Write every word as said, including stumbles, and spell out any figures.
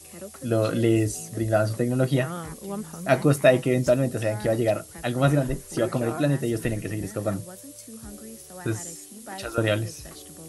lo, les brindaban su tecnología a costa de que eventualmente sabían que iba a llegar algo más grande, se iba a comer el planeta y ellos tenían que seguir escapando. Entonces, muchas variables.